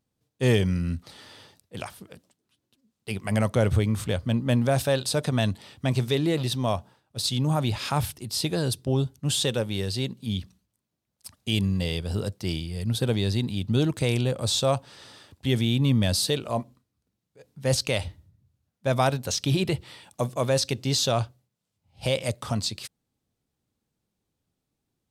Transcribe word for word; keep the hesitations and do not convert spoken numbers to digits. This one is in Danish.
Øhm, eller man kan nok gøre det på ingen flere, men, men i hvert fald, så kan man, man kan vælge ligesom at, at sige, nu har vi haft et sikkerhedsbrud, nu sætter vi os ind i en, hvad hedder det, nu sætter vi os ind i et mødelokale, og så bliver vi enige med os selv om, hvad skal, hvad var det, der skete, og, og hvad skal det så have af konsekvenser?